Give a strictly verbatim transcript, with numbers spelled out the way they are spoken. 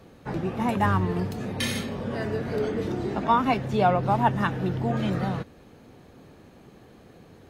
พริกไทยดำแล้วก็ไข่เจียวแล้วก็ผัดผักมีกุ้งนิดนึง